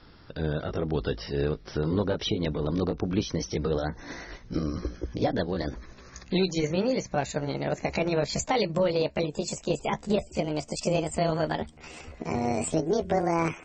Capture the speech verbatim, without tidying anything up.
э, отработать. Вот, много общения было, много публичности было. Я доволен. Люди изменились, по вашему мнению? Вот как они вообще стали более политически ответственными с точки зрения своего выбора? С людьми было